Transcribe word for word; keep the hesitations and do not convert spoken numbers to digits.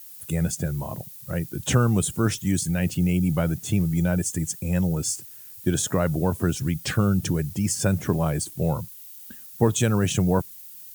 Afghanistan model, right? The term was first used in nineteen eighty by the team of United States analysts to describe warfare's return to a decentralized form. Fourth generation warfare